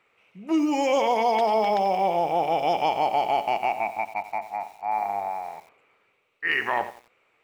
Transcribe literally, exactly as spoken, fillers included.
Evil